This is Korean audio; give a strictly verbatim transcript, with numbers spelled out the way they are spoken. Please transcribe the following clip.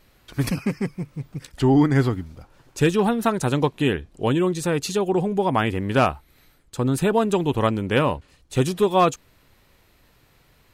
좋은 해석입니다. 제주 환상 자전거길 원희룡 지사의 치적으로 홍보가 많이 됩니다. 저는 세 번 정도 돌았는데요. 제주도가